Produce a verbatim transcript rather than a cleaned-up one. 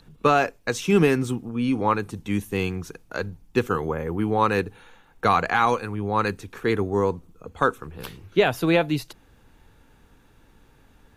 But as humans, we wanted to do things a different way. We wanted God out, and we wanted to create a world apart from him. Yeah, so we have these... T-